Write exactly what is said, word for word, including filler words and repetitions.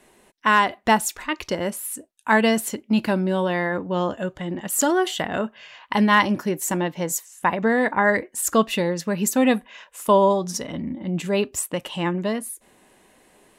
At Best Practice, artist Nico Mueller will open a solo show, and that includes some of his fiber art sculptures where he sort of folds and, and drapes the canvas.